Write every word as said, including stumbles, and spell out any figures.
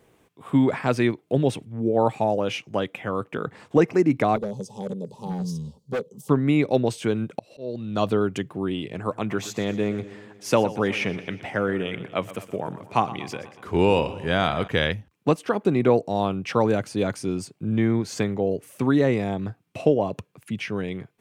who has a almost Warholish like character, like Lady Gaga has had in the past, mm. but for me, almost to a whole nother degree in her understanding, celebration, and parodying of the form of pop music. Cool. Yeah. Okay. Let's drop the needle on Charli X C X's new single three a.m. Pull Up featuring